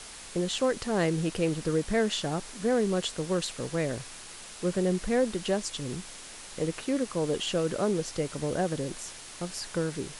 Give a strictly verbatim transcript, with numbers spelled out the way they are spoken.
In a short time he came to the repair shop, very much the worse for wear, with an impaired digestion and a cuticle that showed unmistakable evidence of scurvy.